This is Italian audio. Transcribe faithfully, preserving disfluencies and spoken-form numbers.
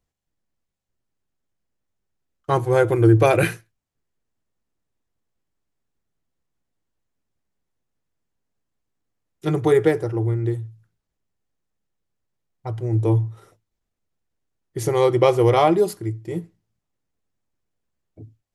Ah, puoi fare quando ti pare. E non puoi ripeterlo, quindi, appunto. Che sono di base orali o scritti?